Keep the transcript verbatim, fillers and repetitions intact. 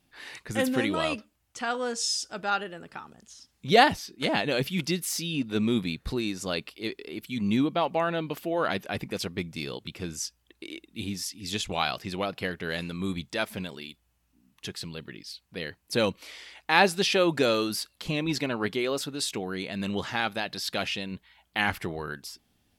because it's and pretty then, wild. Like, tell us about it in the comments. Yes. Yeah. No, if you did see the movie, please, like, if, if you knew about Barnum before, I, I think that's a big deal because it, he's he's just wild. He's a wild character, and the movie definitely took some liberties there. So as the show goes, Cammy's going to regale us with his story, and then we'll have that discussion afterwards.